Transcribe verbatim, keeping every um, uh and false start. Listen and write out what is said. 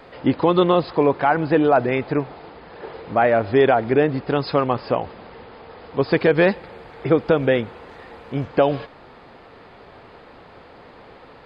E quando nós colocarmos ele lá dentro, vai haver a grande transformação. Você quer ver? Eu também. Então,